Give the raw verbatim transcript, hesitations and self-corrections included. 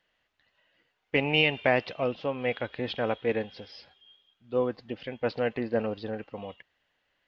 Penny and Patch also make occasional appearances, though with different personalities than originally promoted.